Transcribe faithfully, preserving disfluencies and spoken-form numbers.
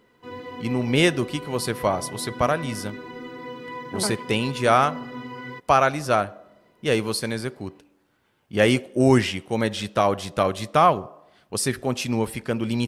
E no medo, o que, que você faz? Você paralisa. Você tende a paralisar. E aí você não executa. E aí hoje, como é digital, digital, digital, você continua ficando limitado